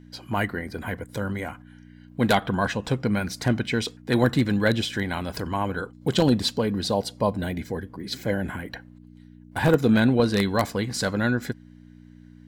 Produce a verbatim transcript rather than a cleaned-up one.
migraines, and hypothermia. When Doctor Marshall took the men's temperatures, they weren't even registering on the thermometer, which only displayed results above ninety-four degrees Fahrenheit. Ahead of the men was a roughly seven hundred fifty